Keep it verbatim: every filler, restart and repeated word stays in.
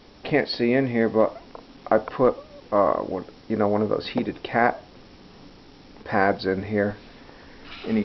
can't see in here, but I put uh, what, you know, one of those heated cat pads in here, and you